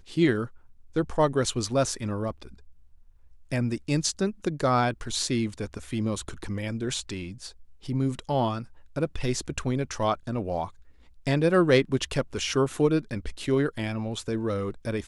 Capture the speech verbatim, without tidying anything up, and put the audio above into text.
Here, their progress was less interrupted. And the instant the guide perceived that the females could command their steeds, he moved on at a pace between a trot and a walk, and at a rate which kept the sure-footed and peculiar animals they rode at a